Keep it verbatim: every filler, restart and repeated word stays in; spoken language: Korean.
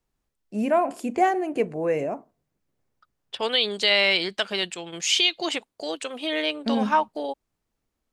이런 기대하는 게 뭐예요? 저는 이제 일단 그냥 좀 쉬고 싶고, 좀 힐링도 음, 하고,